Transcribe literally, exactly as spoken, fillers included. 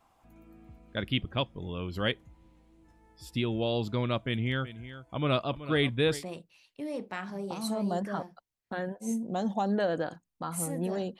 Got to keep a couple of those, right? Steel walls going up in here. I'm gonna upgrade this. 对，因为拔河也是一个蛮蛮欢乐的拔河，因为